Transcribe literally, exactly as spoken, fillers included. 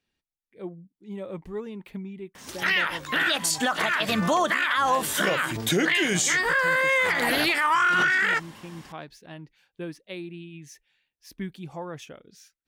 a, you know, a brilliant comedic stand-up. Jetzt lockert er den Boden auf! Tückisch! King types and those eighties spooky horror shows.